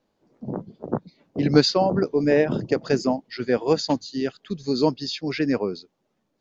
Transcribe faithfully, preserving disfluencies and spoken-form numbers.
Il me semble, Omer, qu'à présent je vais ressentir toutes vos ambitions généreuses.